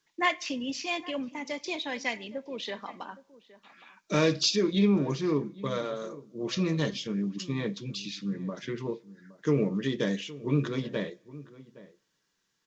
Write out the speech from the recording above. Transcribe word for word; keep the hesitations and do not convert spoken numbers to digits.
那请您先给我们大家介绍一下您的故事好吗？呃，其实因为我是呃五十年代生人，五十年代中期生人吧，所以说跟我们这一代是文革一代，文革一代